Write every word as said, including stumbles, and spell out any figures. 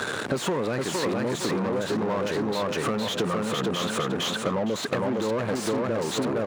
As far as I can see, most of them are in logic, furnished and unfurnished, and almost every door has two bells to